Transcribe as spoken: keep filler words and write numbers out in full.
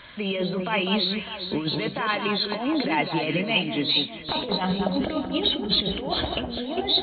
Dias do país, os detalhes com Graziele Mendes. Isso do setor em Minas